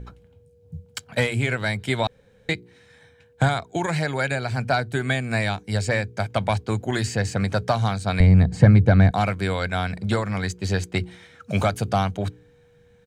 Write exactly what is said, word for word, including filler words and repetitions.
ei hirveän kiva. Urheilu edellähän täytyy mennä ja, ja se, että tapahtuu kulisseissa mitä tahansa, niin se mitä me arvioidaan journalistisesti, kun katsotaan puht-